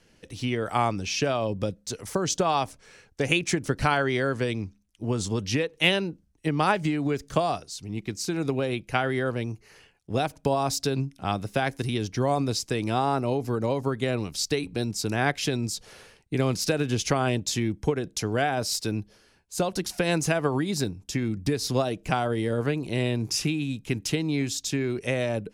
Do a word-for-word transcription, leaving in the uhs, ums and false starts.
here on the show. But first off, the hatred for Kyrie Irving was legit and, in my view, with cause. I mean, you consider the way Kyrie Irving left Boston, uh, the fact that he has drawn this thing on over and over again with statements and actions, you know, instead of just trying to put it to rest. And Celtics fans have a reason to dislike Kyrie Irving, and he continues to add